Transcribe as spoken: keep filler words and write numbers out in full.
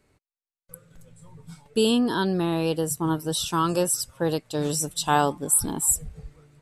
Being unmarried is one of the strongest predictors of childlessness.